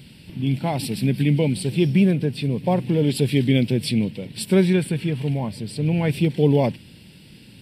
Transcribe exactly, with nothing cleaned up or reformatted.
din casă, să ne plimbăm, să fie bine întreținut, parcurile lui să fie bine întreținute, străzile să fie frumoase, să nu mai fie poluate.